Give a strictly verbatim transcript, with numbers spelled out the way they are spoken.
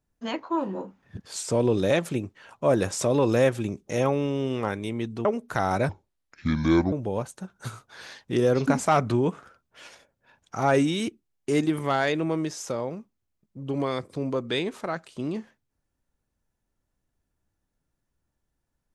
Né? Como? Solo Leveling? Olha, Solo Leveling é um anime do... É um cara, que ele era um bosta. Ele era um caçador. Aí ele vai numa missão de uma tumba bem fraquinha.